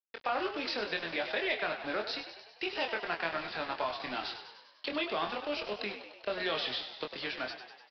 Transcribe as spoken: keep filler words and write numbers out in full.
Και παρόλο που ήξερα ότι δεν με ενδιαφέρει, έκανα την ερώτηση τι θα έπρεπε να κάνω αν ήθελα να πάω στην NASA. Και μου είπε ο άνθρωπος ότι θα τελειώσεις το πτυχίο σου μέσα.